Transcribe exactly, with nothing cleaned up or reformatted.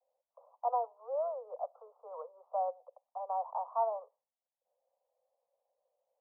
And I really appreciate what you said, and I, I haven't